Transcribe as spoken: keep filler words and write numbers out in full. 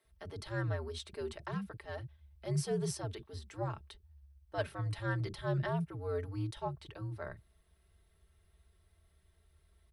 At the time I wished to go to Africa, and so the subject was dropped. But from time to time afterward we talked it over.